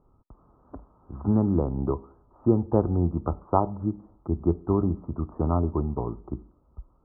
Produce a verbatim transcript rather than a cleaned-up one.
snellendo sia in termini di passaggi che di attori istituzionali coinvolti.